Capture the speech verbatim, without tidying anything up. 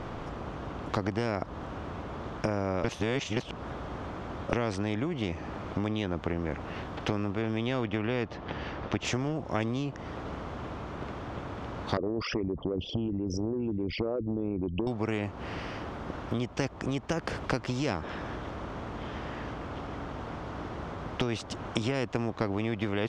когда э, разные люди, мне, например, то, например, меня удивляет, почему они хорошие или плохие, или злые, или жадные, или добрые, не так, не так, как я. То есть я этому как бы не удивляюсь.